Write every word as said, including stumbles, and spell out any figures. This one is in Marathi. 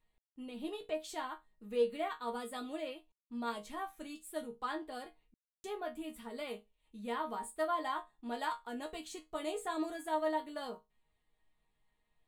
नेहमीपेक्षा वेगळ्या आवाजामुळे माझ्या फ्रीजचं रूपांतर डीजेमध्ये झालंय या वास्तवाला मला अनपेक्षितपणे सामोरं जावं लागलं.